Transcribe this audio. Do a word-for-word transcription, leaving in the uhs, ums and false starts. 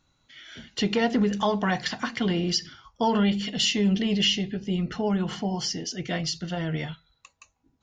Together with Albrecht Achilles, Ulrich assumed leadership of the imperial forces against Bavaria.